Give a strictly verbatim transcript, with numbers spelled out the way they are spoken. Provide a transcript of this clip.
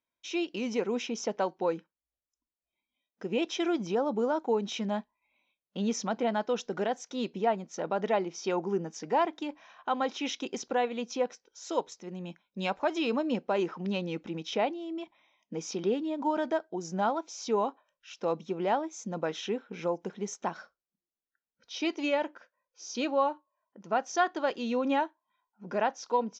и дерущейся толпой. К вечеру дело было окончено, и, несмотря на то, что городские пьяницы ободрали все углы на цигарки, а мальчишки исправили текст собственными, необходимыми, по их мнению, примечаниями, население города узнало все, что объявлялось на больших желтых листах. В четверг, сего, двадцатого июня, в городском